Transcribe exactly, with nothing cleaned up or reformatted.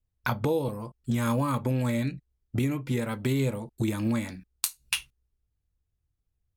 aboro nyawango abongwen bino pyera abiro wiye angwen.